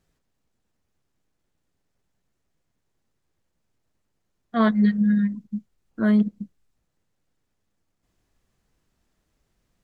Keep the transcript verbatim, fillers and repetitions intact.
Aynen öyle. Aynen.